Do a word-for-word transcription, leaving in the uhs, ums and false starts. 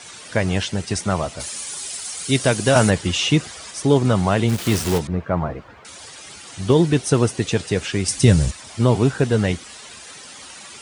Конечно, тесновато. И тогда она пищит, словно маленький злобный комарик. Долбится в осточертевшие стены, но выхода найти